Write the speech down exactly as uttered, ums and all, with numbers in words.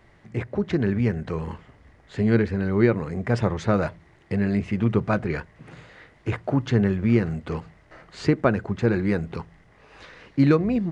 Escuchen el viento, señores en el gobierno, en Casa Rosada, en el Instituto Patria. Escuchen el viento, sepan escuchar el viento. Y lo mismo